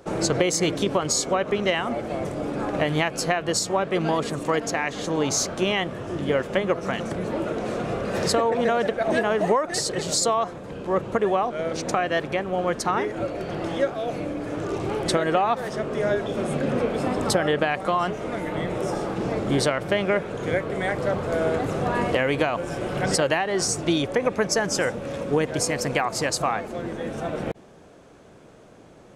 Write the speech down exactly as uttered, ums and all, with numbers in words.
So basically keep on swiping down, and you have to have this swiping motion for it to actually scan your fingerprint. So, you know, it, you know, it works, as you saw, it worked pretty well. Let's try that again one more time. Turn it off, turn it back on, use our finger. There we go. So that is the fingerprint sensor with the Samsung Galaxy S five.